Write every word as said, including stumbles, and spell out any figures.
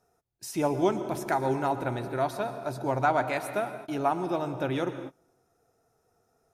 Si algú en pescava una altra més grossa, es guardava aquesta i l'amo de l'anterior